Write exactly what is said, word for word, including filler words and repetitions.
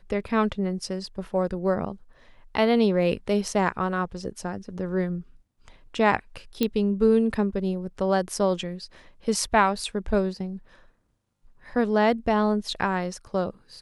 their countenances before the world. At any rate, they sat on opposite sides of the room. Jack keeping boon company with the lead soldiers, his spouse reposing, her lead-balanced eyes closed.